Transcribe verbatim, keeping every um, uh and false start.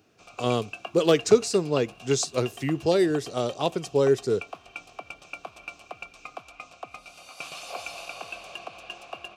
Um, but like took some like just a few players, uh, offense players to